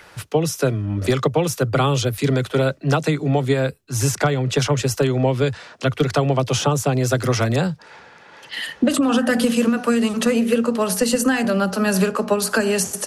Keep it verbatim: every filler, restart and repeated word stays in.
w Polsce, w Wielkopolsce branże, firmy, które na tej umowie zyskają, cieszą się z tej umowy, dla których ta umowa to szansa, a nie zagrożenie? Być może takie firmy pojedyncze i w Wielkopolsce się znajdą, natomiast Wielkopolska jest